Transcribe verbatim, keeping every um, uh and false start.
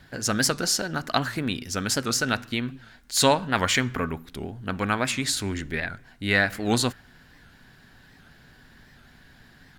Zamyslete se nad alchymií, zamyslete se nad tím, co na vašem produktu nebo na vaší službě je v uvozovkách